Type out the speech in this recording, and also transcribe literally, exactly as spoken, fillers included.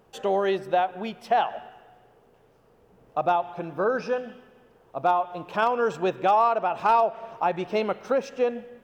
stories that we tell about conversion, about encounters with God, about how I became a Christian,